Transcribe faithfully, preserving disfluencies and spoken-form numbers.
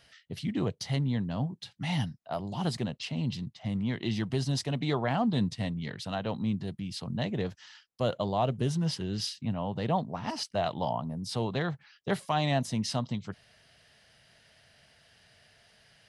If you do a ten year note, man, a lot is going to change in ten years. Is your business going to be around in ten years? And I don't mean to be so negative, but a lot of businesses, you know, they don't last that long. And so they're, they're financing something for